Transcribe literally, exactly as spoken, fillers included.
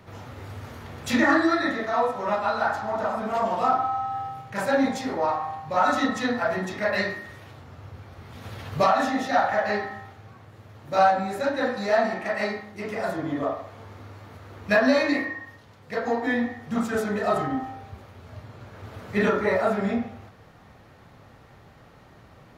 cikin hanyoyin da ke kawo tsoron Allah cikin wata azumin Ramadan ka sani cewa ba rashin cin abinci kadai, ba rashin sha kadai, ba nisantar iyali kadai yake azumi ba. Lallai ne gaɓoɓin duk sai sun yi azumi. Idan ka yi azumi,